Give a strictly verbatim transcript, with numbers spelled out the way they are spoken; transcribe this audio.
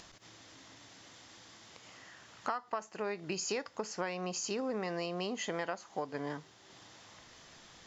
как построить беседку своими силами наименьшими расходами